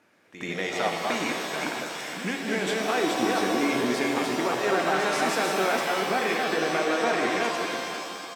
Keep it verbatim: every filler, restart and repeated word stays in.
Tiin ei saa piirtää. Nyt myös aikuisen ihmisen hankkivat elämänsä sisältöä värittelemällä väritystä.